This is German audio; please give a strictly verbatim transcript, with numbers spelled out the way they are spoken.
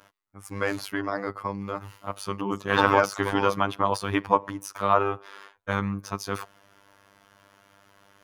Das ist im Mainstream angekommen, ne? Absolut. Ja, ich habe auch das Gefühl, dass manchmal auch so Hip-Hop-Beats gerade, ähm, das hat's ja